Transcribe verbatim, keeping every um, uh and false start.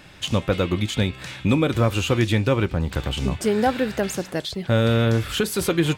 pedagogicznej numer dwa w Rzeszowie. Dzień dobry, pani Katarzyno. Dzień dobry, witam serdecznie. E, wszyscy sobie życzą